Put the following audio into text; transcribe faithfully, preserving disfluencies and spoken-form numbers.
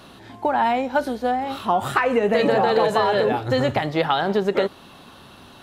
过来喝水水，好嗨的那种，对对对对对对，就是感觉好像就是跟